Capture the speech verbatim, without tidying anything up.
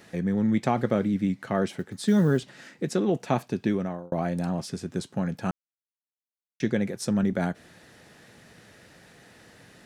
I mean, when we talk about E V cars for consumers, it's a little tough to do an R O I analysis at this point in time. You're going to get some money back.